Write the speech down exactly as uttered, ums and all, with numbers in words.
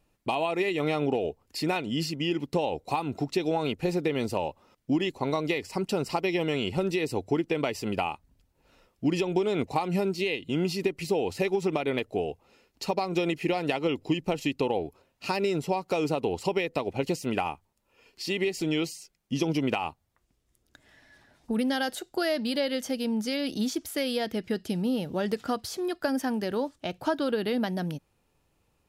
마와르의 영향으로 지난 이십이일부터 괌 국제공항이 폐쇄되면서 우리 관광객 삼천사백여 명이 현지에서 고립된 바 있습니다. 우리 정부는 괌 현지에 임시대피소 세 곳을 마련했고 처방전이 필요한 약을 구입할 수 있도록 한인 소아과 의사도 섭외했다고 밝혔습니다. 씨비에스 뉴스 이정주입니다. 우리나라 축구의 미래를 책임질 이십 세 이하 대표팀이 월드컵 십육 강 상대로 에콰도르를 만납니다.